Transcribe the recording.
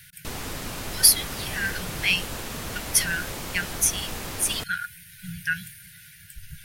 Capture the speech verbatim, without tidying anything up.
我選以下口味：綠茶、柚子、芝麻、紅豆。